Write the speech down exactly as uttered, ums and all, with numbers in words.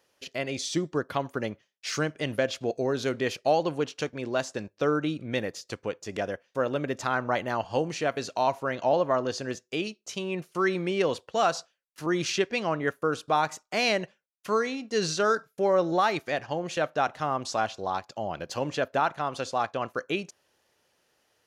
and a super comforting shrimp and vegetable orzo dish, all of which took me less than thirty minutes to put together. For a limited time right now, Home Chef is offering all of our listeners eighteen free meals, plus free shipping on your first box and free dessert for life at homechef.com slash locked on. That's homechef.com slash locked on for eight.